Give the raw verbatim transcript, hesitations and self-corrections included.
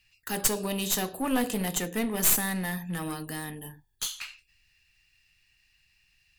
Katogo ni chakula kinachopendwa sana na Waganda.